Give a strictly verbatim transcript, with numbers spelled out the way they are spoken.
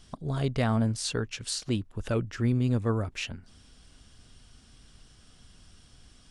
Lie down in search of sleep without dreaming of eruption.